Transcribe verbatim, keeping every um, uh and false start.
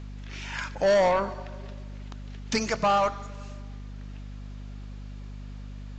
Or think about